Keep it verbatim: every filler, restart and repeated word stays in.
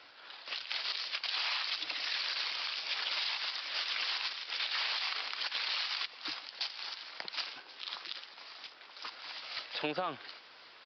정상